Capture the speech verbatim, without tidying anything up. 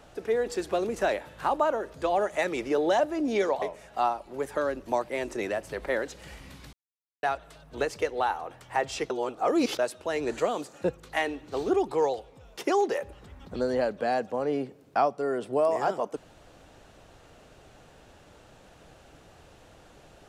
Appearances, but let me tell you, how about her daughter Emmy, the eleven-year-old, uh, with her and Mark Anthony, that's their parents. Now, Let's Get Loud had Shaquille Arish that's playing the drums, and the little girl killed it. And then they had Bad Bunny out there as well. Yeah. I thought the